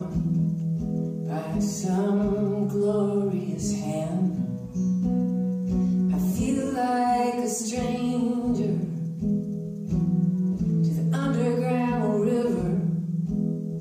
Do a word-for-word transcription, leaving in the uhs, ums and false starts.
by some glorious hand. I feel like a stranger to the underground river.